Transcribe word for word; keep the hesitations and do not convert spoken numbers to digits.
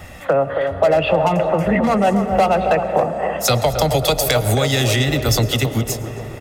Voilà, je rentre vraiment dans l'histoire à chaque fois. C'est important pour toi de faire voyager les personnes qui t'écoutent?